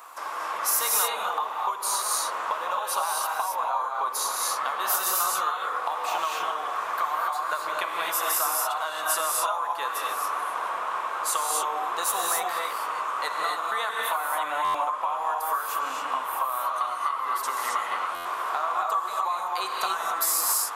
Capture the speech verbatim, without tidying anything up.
Signal outputs, but it also has power outputs. Now this is another optional card that we can place inside, and it's a power kit. So this will make it not a preamplifier anymore, but a powered version of uh, this. Uh, we're talking about eight times